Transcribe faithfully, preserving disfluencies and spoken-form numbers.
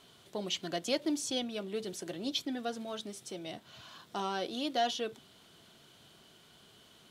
помощь многодетным семьям, людям с ограниченными возможностями и даже